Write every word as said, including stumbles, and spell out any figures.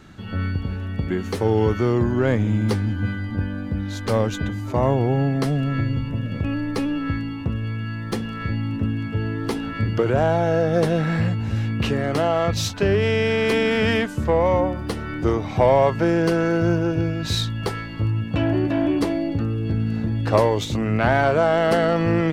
before the rain starts to fall. But I cannot stay for the harvest, 'cause tonight I'm